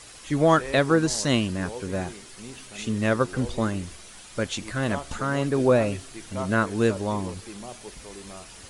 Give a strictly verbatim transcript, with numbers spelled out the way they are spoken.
She weren't ever the same after that. She never complained, but she kind of pined away and did not live long.